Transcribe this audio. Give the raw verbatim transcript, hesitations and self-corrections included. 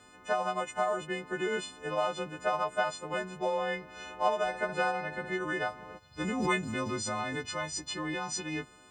Tell how much power is being produced. It allows them to tell how fast the wind's blowing. All that comes out in a computer readout. The new windmill design attracts the curiosity of